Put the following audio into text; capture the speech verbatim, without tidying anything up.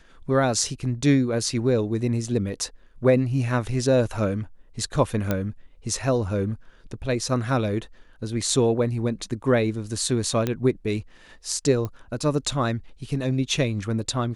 whereas he can do as he will within his limit, when he have his earth home, his coffin home, his hell home, the place unhallowed, as we saw when he went to the grave of the suicide at Whitby. Still, at other time he can only change when the time